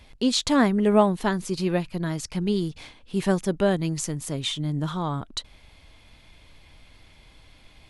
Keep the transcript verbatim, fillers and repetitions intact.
Each time Laurent fancied he recognized Camille, he felt a burning sensation in the heart.